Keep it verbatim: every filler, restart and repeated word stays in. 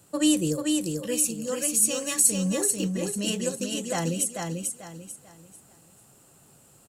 Video, video recibió reseñas en múltiples medios digitales.